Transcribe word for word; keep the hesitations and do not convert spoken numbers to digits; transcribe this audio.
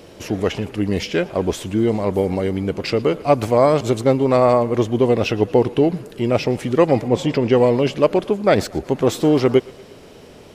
Są właśnie w Trójmieście, albo studiują, albo mają inne potrzeby, a dwa, ze względu na rozbudowę naszego portu i naszą feederową, pomocniczą działalność dla portu w Gdańsku. Po prostu, żeby